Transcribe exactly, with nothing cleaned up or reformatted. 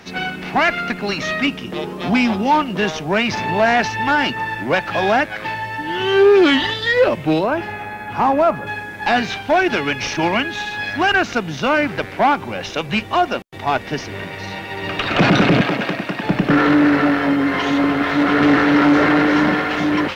Practically speaking, we won this race last night, recollect? Yeah, boss. However, as further insurance, let us observe the progress of the other participants.